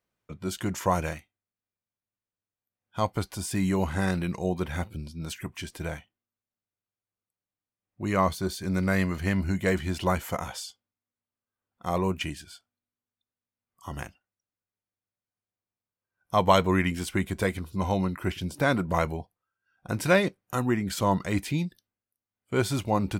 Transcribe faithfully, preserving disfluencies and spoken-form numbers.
But this Good Friday, help us to see your hand in all that happens in the Scriptures today. We ask this in the name of him who gave his life for us, our Lord Jesus. Amen. Our Bible readings this week are taken from the Holman Christian Standard Bible, and today I'm reading Psalm eighteen, verses one to